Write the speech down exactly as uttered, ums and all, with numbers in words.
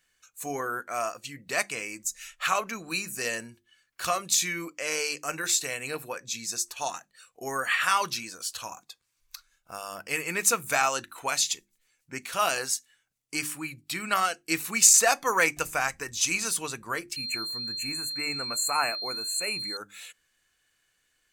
for uh, a few decades, how do we then come to a understanding of what Jesus taught or how Jesus taught? Uh, and, and it's a valid question, because if we do not, if we separate the fact that Jesus was a great teacher from the Jesus being the Messiah or the Savior,